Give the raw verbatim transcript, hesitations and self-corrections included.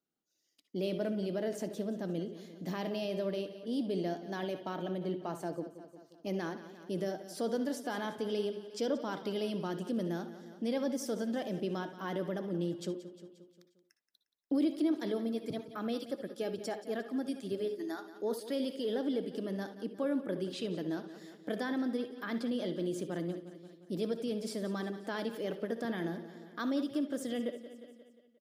ലേബറും liberal സഖ്യവും തമ്മിൽ ധാരണയായതോടെ ഈ ബില്ല് നാളെ പാർലമെന്റിൽ പാസാകും. എന്നാൽ ഇത് സ്വതന്ത്ര സ്ഥാനാർത്ഥികളെയും ചെറു പാർട്ടികളെയും ബാധിക്കുമെന്ന് നിരവധി സ്വതന്ത്ര എം പിമാർ ആരോപണം ഉന്നയിച്ചു. ഉരുക്കിനും അലൂമിനിയത്തിനും അമേരിക്ക പ്രഖ്യാപിച്ച ഇറക്കുമതി തീരുവയിൽ നിന്ന് ഓസ്ട്രേലിയക്ക് ഇളവ് ലഭിക്കുമെന്ന് ഇപ്പോഴും പ്രതീക്ഷയുണ്ടെന്ന് പ്രധാനമന്ത്രി ആന്റണി അൽബനീസി പറഞ്ഞു. ഇരുപത്തിയഞ്ച് ശതമാനം താരിഫ് ഏർപ്പെടുത്താനാണ് അമേരിക്കൻ പ്രസിഡന്റ്